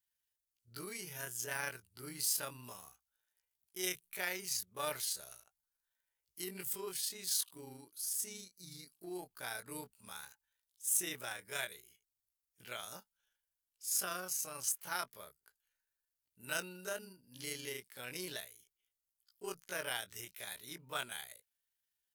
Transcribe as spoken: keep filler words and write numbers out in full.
दुई हजार दुई सम्म एक्काइस वर्ष इन्फोसिसको सीईओ का रूपमा सेवा गरे र सह-संस्थापक नन्दन निलेकणीलाई उत्तराधिकारी बनाए।